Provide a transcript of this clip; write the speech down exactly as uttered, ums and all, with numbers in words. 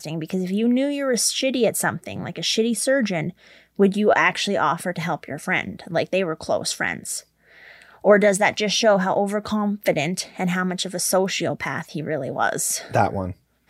Because if you knew you were shitty at something, like a shitty surgeon, would you actually offer to help your friend? Like they were close friends. Or does that just show how overconfident and how much of a sociopath he really was? That one.